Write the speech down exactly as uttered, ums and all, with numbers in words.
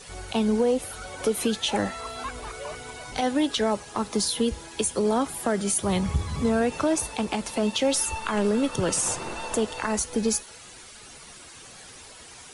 and with the future. Every drop of the sweet is love for this land. Miracles and adventures are limitless. Take us to this